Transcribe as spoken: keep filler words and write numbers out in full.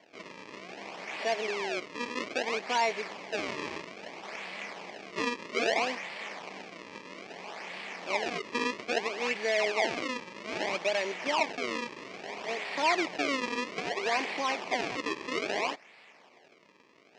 seventy, seventy-five. Okay. And it doesn't read very well, uh, but I'm guessing it's probably at one point two.